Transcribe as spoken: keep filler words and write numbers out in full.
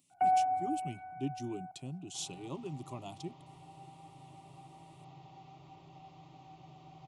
Excuse me, did you intend to sail in the Carnatic?